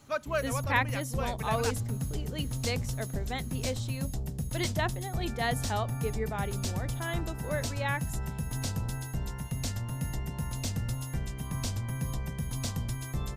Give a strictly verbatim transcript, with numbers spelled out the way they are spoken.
This practice won't always completely fix or prevent the issue, but it definitely does help give your body more time before it reacts.